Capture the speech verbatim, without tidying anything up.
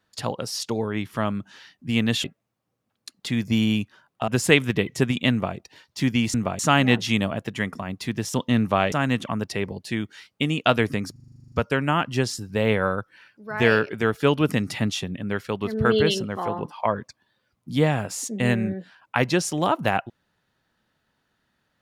tell a story from the initial to the uh, the save the date, to the invite, to the invite signage, yeah. you know, at the drink line, to the still invite signage on the table, to any other things. But they're not just there. Right. They're they're filled with intention, and they're filled with they're purpose meaningful. And they're filled with heart. Yes. Mm-hmm. And I just love that.